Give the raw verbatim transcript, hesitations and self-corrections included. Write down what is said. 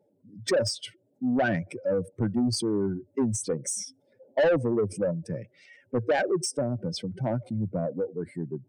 just rank of producer instincts all the live long day. But that would stop us from talking about what we're here to